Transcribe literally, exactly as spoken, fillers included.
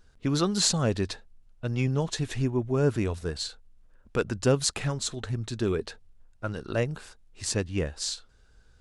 He was undecided and knew not if he were worthy of this, but the doves counselled him to do it, and at length he said yes.